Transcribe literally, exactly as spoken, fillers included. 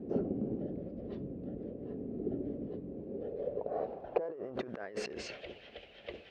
Cut it into dices.